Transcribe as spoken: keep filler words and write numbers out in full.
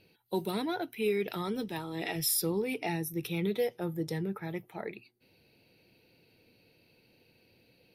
Obama appeared on the ballot as solely as the candidate of the Democratic Party.